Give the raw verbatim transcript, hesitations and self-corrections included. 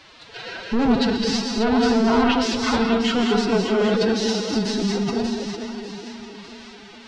Limitless, one of the largest private treasures of Emeritus in Singapore.